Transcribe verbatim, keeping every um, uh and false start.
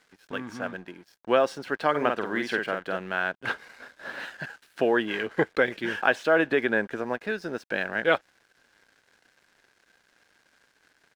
late mm-hmm. seventies. Well, since we're talking about, about the research, research I've done, Matt, for you. Thank you. I started digging in because I'm like, who's in this band, right? Yeah.